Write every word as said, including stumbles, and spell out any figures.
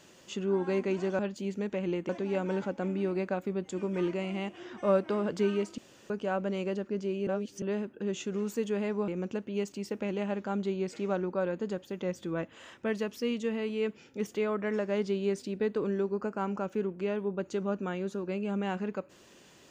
शुरू हो गए, कई जगह हर चीज़ में पहले थे, तो ये अमल ख़त्म भी हो गया, काफ़ी बच्चों को मिल गए हैं। और तो जे ई एस टी का क्या बनेगा, जबकि जे ई एस टी शुरू से जो है वो मतलब पी एस टी से पहले हर काम जे ई एस टी वालों का हो रहा था जब से टेस्ट हुआ है, पर जब से ही जो है ये स्टे ऑर्डर लगाए जे ई एस टी पे तो उन लोगों का काम काफ़ी रुक गया और वो बच्चे बहुत मायूस हो गए कि हमें आखिर कब